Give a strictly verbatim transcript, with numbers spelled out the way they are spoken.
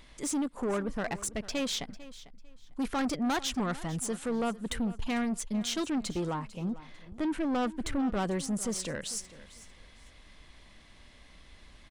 is in accord with our expectation. We find it much more offensive for love between parents and children to be lacking than for love between brothers and sisters.